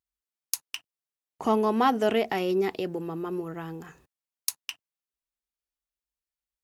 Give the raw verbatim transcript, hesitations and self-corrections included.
Kong'o madhore ahinya e boma ma Murang'a